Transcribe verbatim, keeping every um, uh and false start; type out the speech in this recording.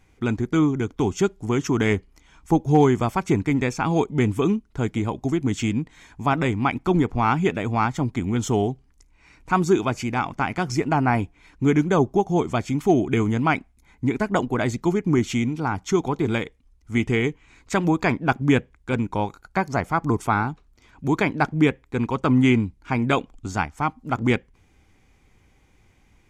lần thứ tư được tổ chức với chủ đề Phục hồi và phát triển kinh tế xã hội bền vững thời kỳ hậu covid mười chín và đẩy mạnh công nghiệp hóa hiện đại hóa trong kỷ nguyên số. Tham dự và chỉ đạo tại các diễn đàn này, người đứng đầu Quốc hội và Chính phủ đều nhấn mạnh những tác động của đại dịch covid mười chín là chưa có tiền lệ. Vì thế, trong bối cảnh đặc biệt cần có các giải pháp đột phá, bối cảnh đặc biệt cần có tầm nhìn, hành động, giải pháp đặc biệt.